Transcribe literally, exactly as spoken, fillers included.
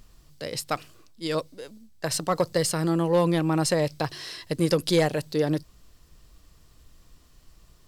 pakotteista. Jo, tässä pakotteissahan on ollut ongelmana se, että, että niitä on kierretty ja nyt